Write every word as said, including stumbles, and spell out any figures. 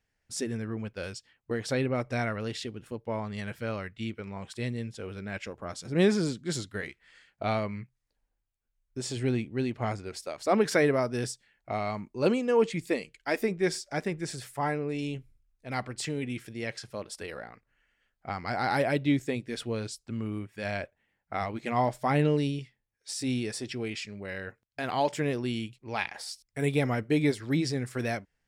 sitting in the room with us. We're excited about that. Our relationship with football and the N F L are deep and long-standing, so it was a natural process. I mean, this is this is great. Um, this is really really positive stuff. So I'm excited about this. Um, let me know what you think. I think this I think this is finally an opportunity for the X F L to stay around. Um, I, I I do think this was the move that uh, we can all finally see a situation where an alternate league lasts. And again, my biggest reason for that